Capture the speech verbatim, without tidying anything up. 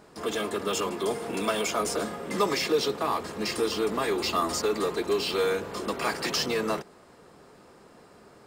Niespodziankę dla rządu. Mają szansę? No myślę, że tak. Myślę, że mają szansę, dlatego że no praktycznie na